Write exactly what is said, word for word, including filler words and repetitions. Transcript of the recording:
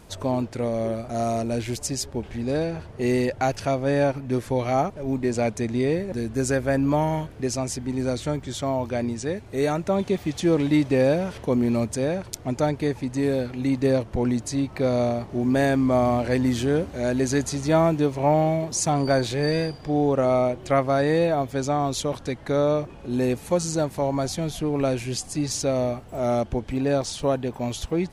contre euh, la justice populaire et à travers des forats ou des ateliers, de, des événements, des sensibilisations qui sont organisés. Et en tant que futur leader communautaire, en tant que futur leader politique euh, ou même euh, religieux, euh, les étudiants devront s'engager pour euh, travailler en faisant en sorte que les fausses informations sur la justice euh, euh, populaire soient déconstruites.